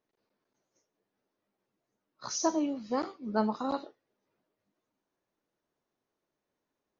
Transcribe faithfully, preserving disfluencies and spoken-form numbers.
Xseɣ Yuba d amɣar.